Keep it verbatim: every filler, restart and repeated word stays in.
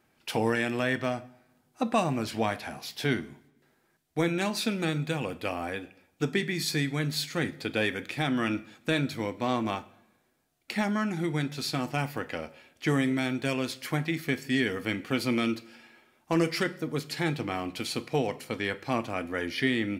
Tory and Labour, Obama's White House too. When Nelson Mandela died, the B B C went straight to David Cameron, then to Obama. Cameron, who went to South Africa during Mandela's twenty-fifth year of imprisonment, on a trip that was tantamount to support for the apartheid regime,